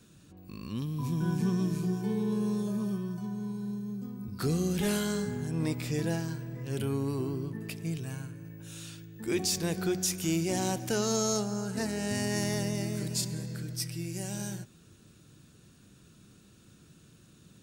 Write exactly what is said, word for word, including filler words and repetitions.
गोरा निखरा रूप खिला, कुछ न कुछ किया तो है, कुछ न कुछ किया।